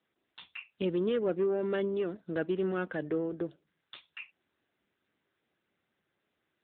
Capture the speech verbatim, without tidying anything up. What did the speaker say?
Ebinyeebwa biwooma nnyo nga birimu akadoodo.